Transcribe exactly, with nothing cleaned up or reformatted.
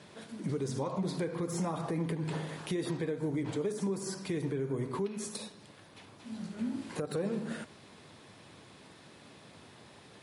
Über das Wort müssen wir kurz nachdenken. Kirchenpädagogik im Tourismus, Kirchenpädagogik Kunst, da drin.